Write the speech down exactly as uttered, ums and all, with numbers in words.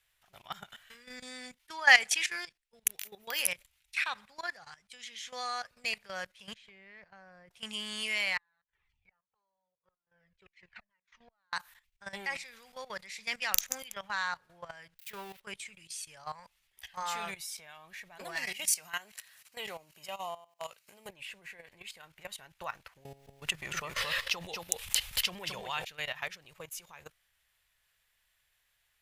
的吗？嗯，对，其实我我我也差不多的，就是说那个平时呃听听音乐呀，呃就是看看书啊，嗯、但嗯，是如果我的时间比较充裕的话，我就会去旅行，呃，去旅行是吧？那么你是对，喜欢那种比较，那么你是不是你是喜欢比较喜欢短途，就比如说周末周末游啊之类的，还是说你会计划一个